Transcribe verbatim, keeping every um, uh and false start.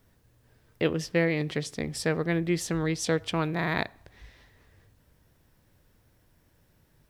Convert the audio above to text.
it was very interesting. So we're going to do some research on that.